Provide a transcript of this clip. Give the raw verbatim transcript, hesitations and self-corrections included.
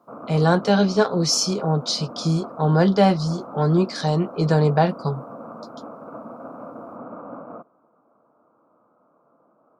Elle intervient aussi en Tchéquie, en Moldavie, en Ukraine et dans les Balkans.